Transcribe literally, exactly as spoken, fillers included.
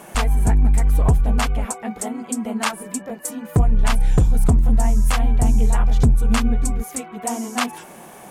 Scheiße, sagt man kack so auf der Macke, hab ein Brennen in der Nase wie Benzin von Lanz. Doch es kommt von deinen Zeilen, dein Gelaber stimmt zum Himmel, du bist fake wie deine Nights.